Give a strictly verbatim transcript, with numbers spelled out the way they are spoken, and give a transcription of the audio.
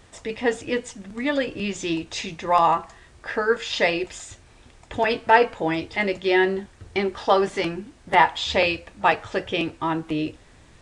because it's really easy to draw curved shapes point by point, and again enclosing that shape by clicking on the